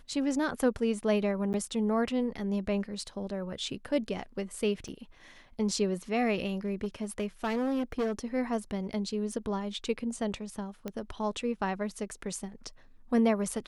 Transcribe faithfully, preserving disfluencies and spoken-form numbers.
She was not so pleased later when Mister Norton and the bankers told her what she could get with safety, and she was very angry because they finally appealed to her husband and she was obliged to consent herself with a paltry five or six per cent, when there was such